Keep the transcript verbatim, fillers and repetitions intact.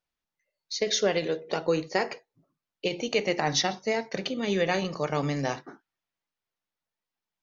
Sexuari lotutako hitzak etiketetan sartzea trikimailu eraginkorra omen da.